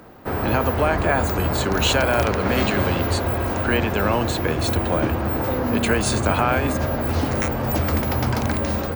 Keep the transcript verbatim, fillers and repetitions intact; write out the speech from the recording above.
and how the black athletes who were shut out of the major leagues created their own space to play. It traces the highs